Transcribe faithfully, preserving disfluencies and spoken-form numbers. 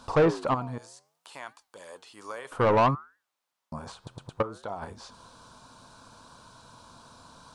Placed on his camp bed, he lay for a long time with closed eyes.